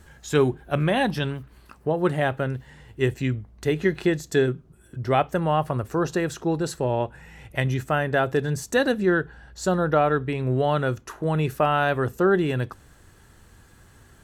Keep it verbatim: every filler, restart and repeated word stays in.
So imagine what would happen if you take your kids to drop them off on the first day of school this fall, and you find out that instead of your son or daughter being one of twenty-five or thirty in a